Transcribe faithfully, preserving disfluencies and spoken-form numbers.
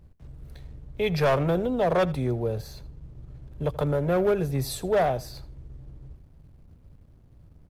Iǧernanen ṛṛadyuwat leqqmen awal di teswiɛt.